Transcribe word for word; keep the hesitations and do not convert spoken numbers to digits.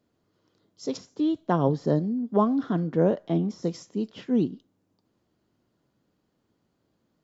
sixty thousand one hundred and sixty three